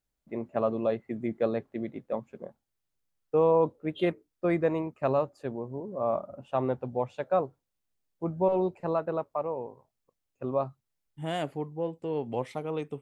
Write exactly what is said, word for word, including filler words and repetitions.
খেলাধুলায় ফিজিক্যাল অ্যাক্টিভিটিতে অংশ নেয়। তো ক্রিকেট তো ইদানিং খেলা হচ্ছে বহু, সামনে তো বর্ষাকাল, ফুটবল খেলা টেলা পারো, খেলবা? হ্যাঁ, ফুটবল তো বর্ষাকালেই তো